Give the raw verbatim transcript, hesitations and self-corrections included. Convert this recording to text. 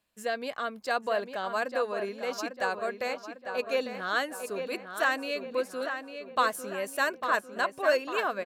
जमी आमच्या बलकांवार दवरिल्ले शीतागोटे एके ल्हान सोबीत चानयेक बसून पासियेंसान खातना पळयलीं हांवें.